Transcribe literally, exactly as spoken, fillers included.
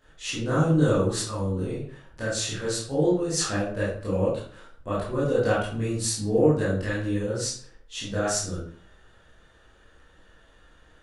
She now knows only that she has always had that thought, but whether that means more than ten years, she does not.